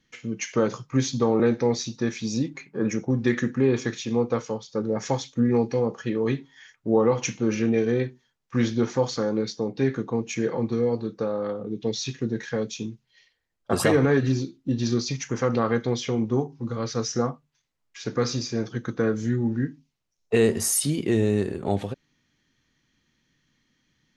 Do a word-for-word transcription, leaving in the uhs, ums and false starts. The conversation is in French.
tu, tu peux être plus dans l'intensité physique et du coup décupler effectivement ta force. Tu as de la force plus longtemps a priori, ou alors tu peux générer plus de force à un instant T que quand tu es en dehors de ta, de ton cycle de créatine. C'est Après, il y en ça. a, ils disent, ils disent aussi que tu peux faire de la rétention d'eau grâce à cela. Je sais pas si c'est un truc que tu as vu ou lu. Et si, euh, en vrai,